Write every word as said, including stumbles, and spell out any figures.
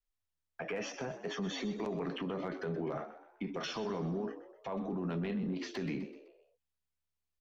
Aquesta és una simple obertura rectangular i per sobre el mur fa un coronament mixtilini.